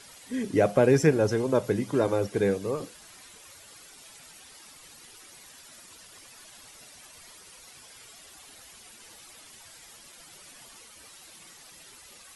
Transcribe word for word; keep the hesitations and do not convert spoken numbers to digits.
Y aparece en la segunda película más, creo, ¿no?